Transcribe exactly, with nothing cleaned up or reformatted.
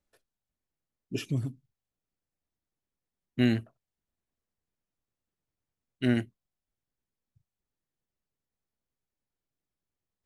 مش مهم. امم. امم.